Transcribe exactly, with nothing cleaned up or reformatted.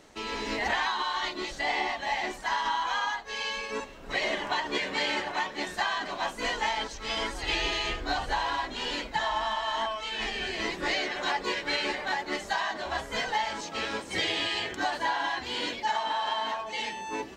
Раніше весати, вирвати, вирвати саду Василечки, світло замітати. Вирвати, вирвати саду Василечки, світло замітати.